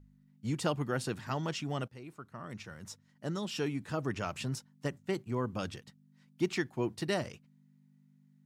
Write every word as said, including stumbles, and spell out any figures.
You tell Progressive how much you want to pay for car insurance, and they'll show you coverage options that fit your budget. Get your quote today